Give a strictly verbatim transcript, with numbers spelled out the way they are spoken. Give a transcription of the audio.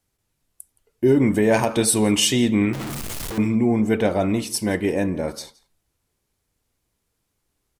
Irgendwer hat es so entschieden, und nun wird daran nichts mehr geändert.